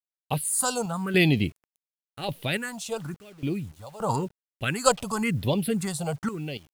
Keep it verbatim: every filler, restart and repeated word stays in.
అస్సలు నమ్మలేనిది! ఆ ఫైనాన్షియల్ రికార్డులు ఎవరో పనిగట్టుకొని ధ్వంసం చేసినట్లు ఉన్నాయి!